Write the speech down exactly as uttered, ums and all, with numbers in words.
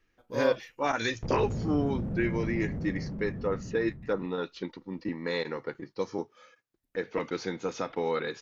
Eh, Oh, guarda, il tofu, devo dirti, rispetto al seitan, cento punti in meno, perché il tofu è proprio senza sapore.